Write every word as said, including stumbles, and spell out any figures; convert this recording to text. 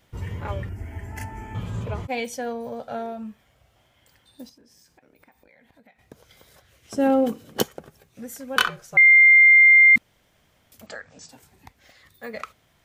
Oh. Okay, so, um, this is gonna be kind of weird. Okay. So, this is what it looks like. Dirt and stuff. Okay.